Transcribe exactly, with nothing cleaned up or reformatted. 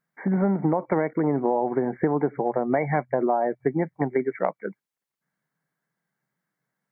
citizens not directly involved in a civil disorder may have their lives significantly disrupted.